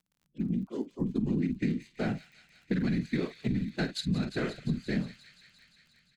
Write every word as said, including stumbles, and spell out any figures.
Químico automovilista permaneció en el Tax Masters Museum.